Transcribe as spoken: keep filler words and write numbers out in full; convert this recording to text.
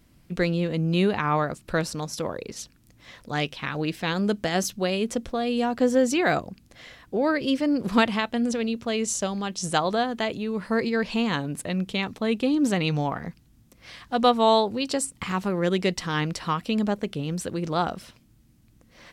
We bring you a new hour of personal stories, like how we found the best way to play Yakuza Zero, or even what happens when you play so much Zelda that you hurt your hands and can't play games anymore. Above all, we just have a really good time talking about the games that we love.